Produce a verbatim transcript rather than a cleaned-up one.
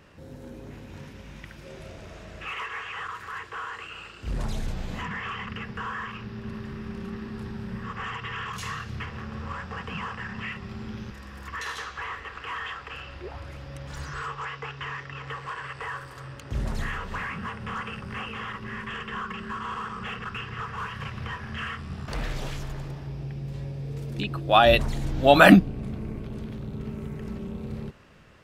Be quiet, woman!